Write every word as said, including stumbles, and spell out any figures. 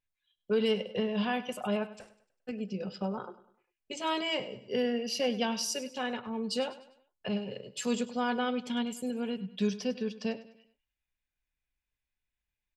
Böyle e, herkes ayakta gidiyor falan. Bir tane e, şey yaşlı bir tane amca e, çocuklardan bir tanesini böyle dürte dürte